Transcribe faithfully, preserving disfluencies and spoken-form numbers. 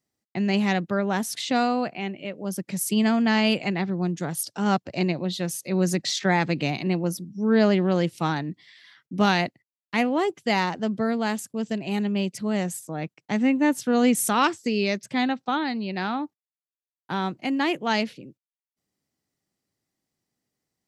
and they had a burlesque show, and it was a casino night, and everyone dressed up, and it was just, it was extravagant, and it was really, really fun. But I like that, the burlesque with an anime twist. Like, I think that's really saucy. It's kind of fun, you know? Um, and nightlife,